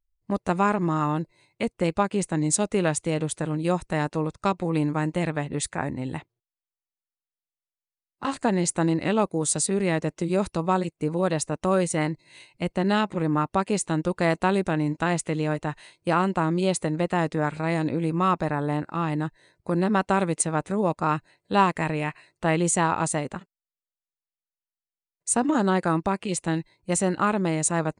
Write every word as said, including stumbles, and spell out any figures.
Mutta varmaa on, ettei Pakistanin sotilastiedustelun johtaja tullut Kabuliin vain tervehdyskäynnille. Afganistanin elokuussa syrjäytetty johto valitti vuodesta toiseen, että naapurimaa Pakistan tukee Talibanin taistelijoita ja antaa miesten vetäytyä rajan yli maaperälleen aina, kun nämä tarvitsevat ruokaa, lääkäriä tai lisää aseita. Samaan aikaan Pakistan ja sen armeija saivat